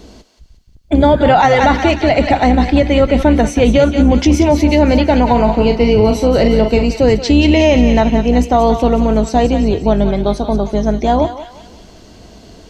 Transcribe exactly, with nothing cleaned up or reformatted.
No, pero además que, además que ya te digo que es fantasía. Yo en muchísimos sitios de América no conozco, ya te digo, eso es lo que he visto de Chile. En Argentina he estado solo en Buenos Aires y bueno, en Mendoza cuando fui a Santiago.